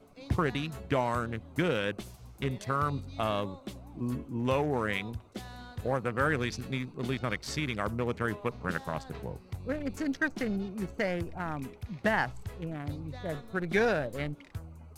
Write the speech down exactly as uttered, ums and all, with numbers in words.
pretty darn good in terms of l- lowering, or at the very least, at least not exceeding our military footprint across the globe. Well, it's interesting you say um, best, and you said pretty good. And